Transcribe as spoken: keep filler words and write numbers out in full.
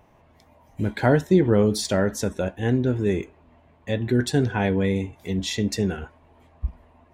McCarthy Road starts at the end of the Edgerton Highway in Chitina.